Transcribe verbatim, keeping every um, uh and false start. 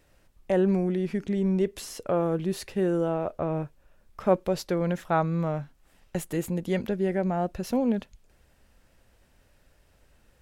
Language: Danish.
alle mulige hyggelige nips og lyskæder og kopper stående fremme. Og, altså det er sådan et hjem, der virker meget personligt.